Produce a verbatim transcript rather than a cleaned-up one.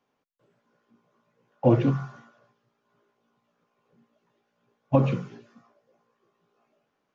ocho, ocho,